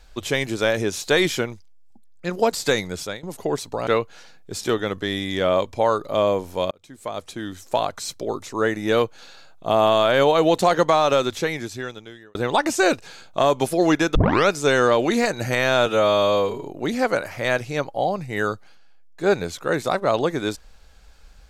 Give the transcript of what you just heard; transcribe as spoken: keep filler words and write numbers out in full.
The changes at his station. And what's staying the same? Of course, the Brian Show is still going to be uh, part of uh, two fifty-two Fox Sports Radio. Uh, and we'll talk about uh, the changes here in the new year. Like I said uh, before we did the Reds there, uh, we hadn't had uh, we haven't had him on here. Goodness gracious, I've got to look at this.